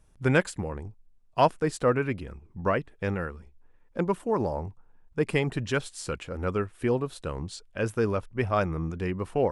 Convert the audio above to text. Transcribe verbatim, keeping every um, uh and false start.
The next morning, off they started again, bright and early, and before long they came to just such another field of stones as they left behind them the day before.